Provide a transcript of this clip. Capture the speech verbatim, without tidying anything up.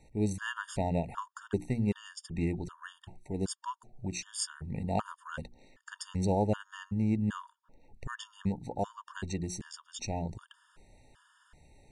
It was then I found out how good the thing is to be able to read, for this book, which you, sir, may not have read, contains all that I need know, purging him of all the prejudices of his childhood.